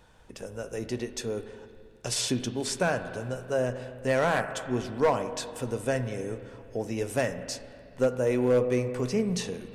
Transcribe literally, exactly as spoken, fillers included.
and that they did it to a, a suitable standard, and that their their act was right for the venue or the event that they were being put into.